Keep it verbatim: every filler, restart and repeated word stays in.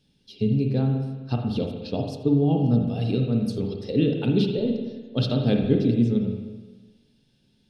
Hingegangen, habe mich auf Jobs beworben, dann war ich irgendwann in so 'nem Hotel angestellt und stand halt wirklich wie so 'n